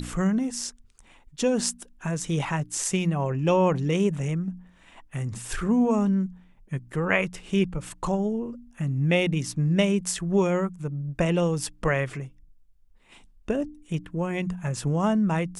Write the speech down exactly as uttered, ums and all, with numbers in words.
furnace, just as he had seen our Lord lay them, and threw on a great heap of coal, and made his mates work the bellows bravely. But it weren't as one might